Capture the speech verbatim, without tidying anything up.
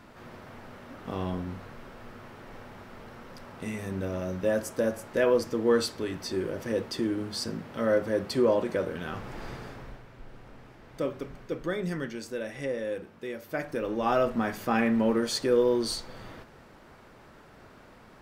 Um, and uh, that's that's that was the worst bleed too. I've had two, or I've had two altogether now. The, the the brain hemorrhages that I had, they affected a lot of my fine motor skills.